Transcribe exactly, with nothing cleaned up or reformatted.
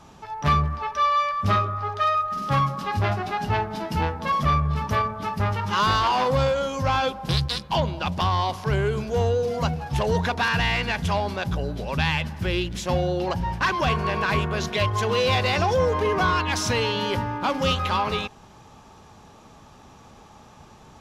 Bathroom wall, talk about anatomical, well that beats all. And when the neighbours get to hear, they'll all be right to see, and we can't even